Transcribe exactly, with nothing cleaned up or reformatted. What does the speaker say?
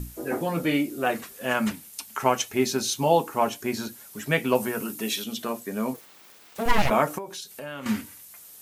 they're going to be like um, crotch pieces, small crotch pieces, which make lovely little dishes and stuff, you know. There you are, folks. Um,